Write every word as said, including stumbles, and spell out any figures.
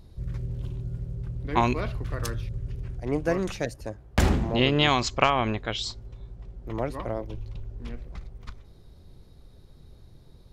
Даю он... флешку, короче. Они в дальней части. Не-не, он справа, мне кажется. Ну, может, справа будет. Нет.